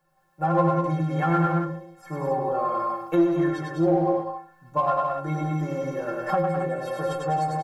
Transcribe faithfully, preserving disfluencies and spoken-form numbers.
not only beyond through uh, eight years of war, but leading the uh, country as first president.